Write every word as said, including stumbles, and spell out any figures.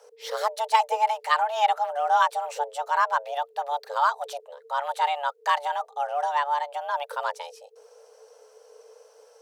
সাহায্য চাইতে গেলে কারোরই এরকম রূঢ় আচরণ সহ্য করা বা বিরক্ত বোধ হওয়া উচিত নয়। কর্মচারীর নক্কারজনক ও রূঢ় ব্যবহারের জন্য আমি ক্ষমা চাইছি।